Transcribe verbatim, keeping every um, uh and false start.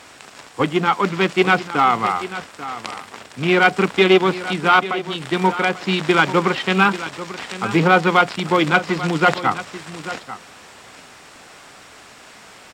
Hodina odvety nastává. Míra trpělivosti západních demokracií byla dovršena a vyhlazovací boj nacismu začal.